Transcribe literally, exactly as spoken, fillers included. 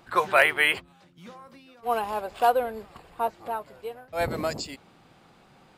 Go, baby. Want to have a Southern hospitality dinner? However much you